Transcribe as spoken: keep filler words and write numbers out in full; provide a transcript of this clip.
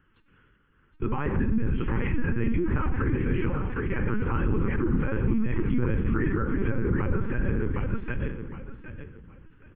The Biden administration has a new confrontation on together time with Democratic next U S free representative by the Senate, by the Senate, by the Senate.